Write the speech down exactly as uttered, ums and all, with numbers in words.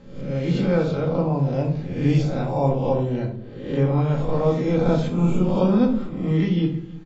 hech narsa tomonidan reysdan olib olingan. Germaniya fuqarosi ertasi kuni sud qilinib, uyiga